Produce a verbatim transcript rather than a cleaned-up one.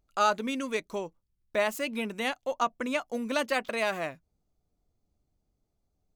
ਆਦਮੀ ਨੂੰ ਵੇਖੋ। ਪੈਸੇ ਗਿਣਦਿਆਂ ਉਹ ਆਪਣੀਆਂ ਉਂਗਲਾਂ ਚੱਟ ਰਿਹਾ ਹੈ।